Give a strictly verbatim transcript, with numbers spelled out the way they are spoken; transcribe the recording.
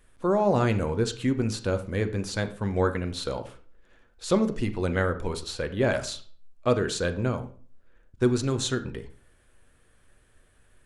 For all I know, this Cuban stuff may have been sent from Morgan himself. Some of the people in Mariposa said yes, others said no. There was no certainty.